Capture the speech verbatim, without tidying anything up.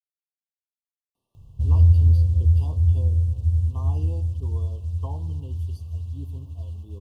likens the character Maya to a dominatrix and even a neo